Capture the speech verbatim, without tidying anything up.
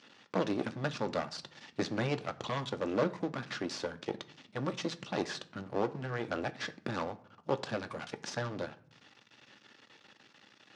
body of metal dust is made a part of a local battery circuit in which is placed an ordinary electric bell or telegraphic sounder.